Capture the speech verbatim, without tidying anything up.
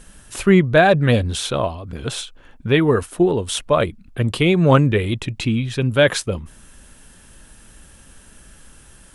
Three bad men saw this. They were full of spite, and came one day to tease and vex them.